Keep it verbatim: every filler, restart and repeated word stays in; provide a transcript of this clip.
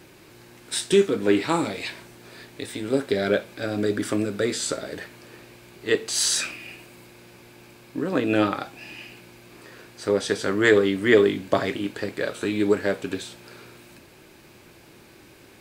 stupidly high. If you look at it, uh, maybe from the bass side, it's really not. So it's just a really, really bitey pickup. So you would have to just